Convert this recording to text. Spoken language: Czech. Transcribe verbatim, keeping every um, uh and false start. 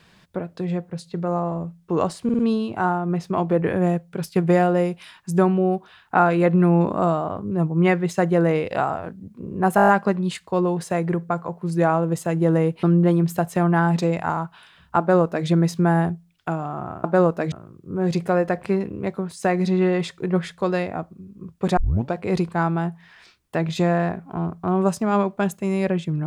protože prostě bylo půl osmý a my jsme obě dvě prostě vyjeli z domu. Jednu, nebo mě vysadili na základní školu, ségru pak o kus dál vysadili v tom denním stacionáři a, a bylo, takže my jsme a bylo, takže my říkali taky jako ségři, že do školy a pořád tak i říkáme, takže ono vlastně máme úplně stejný režim, no.